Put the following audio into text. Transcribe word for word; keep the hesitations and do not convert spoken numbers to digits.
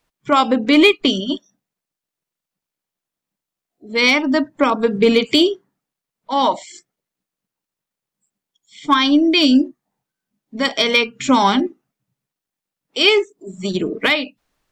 probability where the probability of finding the electron is zero, right?